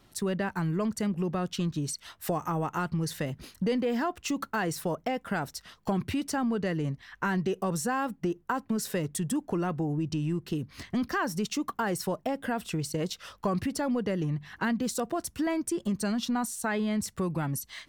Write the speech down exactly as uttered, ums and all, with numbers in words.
to weather and long-term global changes for our atmosphere. Then they help chook eyes for aircraft, computer modeling, and they observe the atmosphere to do collabo with the U K. In case they chook eyes for aircraft research, computer modeling, and they support plenty international science programs.